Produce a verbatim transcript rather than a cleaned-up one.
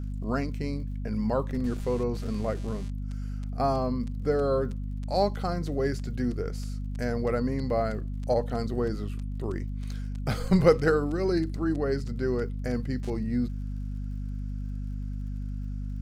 ranking, and marking your photos in Lightroom. Um, there are all kinds of ways to do this. And what I mean by all kinds of ways is three. But there are really three ways to do it, and people use